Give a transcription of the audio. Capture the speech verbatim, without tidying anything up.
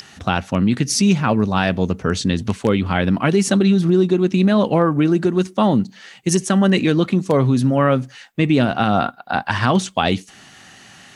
platform, you could see how reliable the person is before you hire them. Are they somebody who's really good with email or really good with phones? Is it someone that you're looking for who's more of maybe a, a, a housewife